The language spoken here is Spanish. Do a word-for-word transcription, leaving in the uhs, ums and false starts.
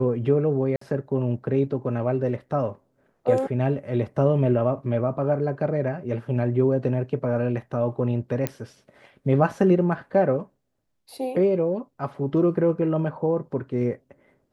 yo lo voy a hacer con un crédito con aval del Estado. Y al Oh, final el Estado me, la va, me va a pagar la carrera y al final yo voy a tener que pagar al Estado con intereses. Me va a salir más caro, sí. pero a futuro creo que es lo mejor porque